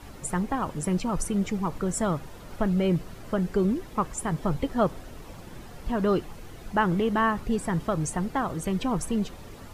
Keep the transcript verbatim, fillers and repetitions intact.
sáng tạo dành cho học sinh trung học cơ sở, phần mềm, phần cứng hoặc sản phẩm tích hợp. Theo đội, bảng D ba thi sản phẩm sáng tạo dành cho học sinh